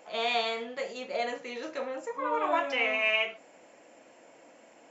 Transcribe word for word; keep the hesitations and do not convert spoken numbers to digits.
and if Anastasia's coming, I was like, I wanna watch it.